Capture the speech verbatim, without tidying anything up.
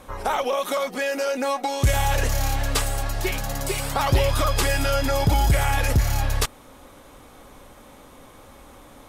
I woke up in a new Bugatti. I woke up in a new Bugatti.